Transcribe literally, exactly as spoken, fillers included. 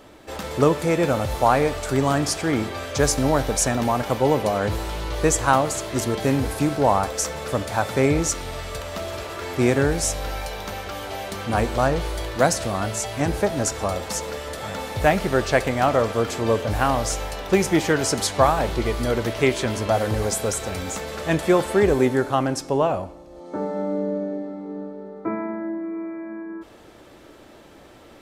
Located on a quiet, tree-lined street just north of Santa Monica Boulevard, this house is within a few blocks from cafes, theaters, nightlife, restaurants, and fitness clubs. Thank you for checking out our virtual open house. Please be sure to subscribe to get notifications about our newest listings, and feel free to leave your comments below.